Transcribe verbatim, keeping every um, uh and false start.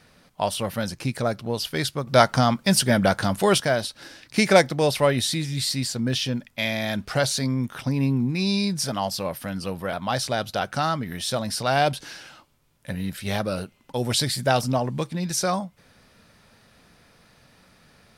Also, our friends at Key Collectibles, Facebook.com, Instagram.com, Forestcast, Key Collectibles for all your C G C submission and pressing, cleaning needs. And also our friends over at my slabs dot com if you're selling slabs. And if you have a over sixty thousand dollars book you need to sell,